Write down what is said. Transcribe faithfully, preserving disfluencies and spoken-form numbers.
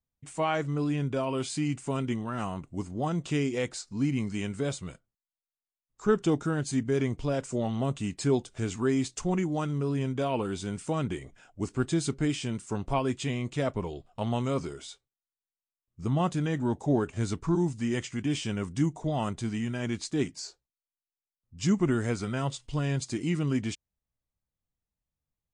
five million dollars seed funding round with one K X leading the investment. Cryptocurrency betting platform Monkey Tilt has raised twenty-one million dollars in funding, with participation from Polychain Capital, among others. The Montenegro court has approved the extradition of Do Kwon to the United States. Jupiter has announced plans to evenly distribute